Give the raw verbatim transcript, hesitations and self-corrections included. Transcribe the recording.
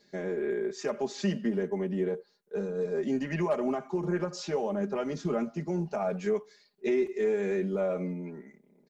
eh, sia possibile, come dire, eh, individuare una correlazione tra la misura anticontagio e eh, il, um,